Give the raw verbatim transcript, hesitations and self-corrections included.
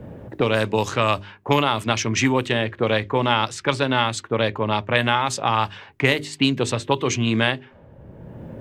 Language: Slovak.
ktoré Boh koná v našom živote, ktoré koná skrze nás, ktoré koná pre nás. A keď s týmto sa stotožníme,